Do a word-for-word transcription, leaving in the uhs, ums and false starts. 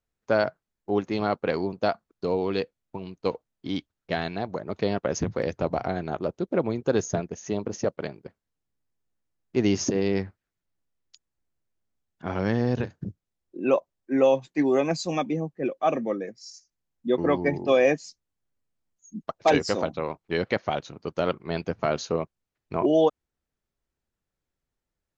esta última pregunta, doble punto y gana. Bueno, que me parece que esta va a ganarla tú, pero muy interesante, siempre se aprende. Y dice, a ver, Lo- los tiburones son más viejos que los árboles. Yo creo que esto uh, es fa- yo digo que es falso. falso, yo digo que es falso, totalmente falso. No, Uh,